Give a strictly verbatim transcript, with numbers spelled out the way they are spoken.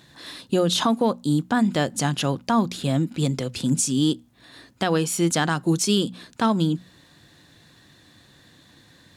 有超过一半的加州稻田变得贫瘠。戴维斯加大估计，稻米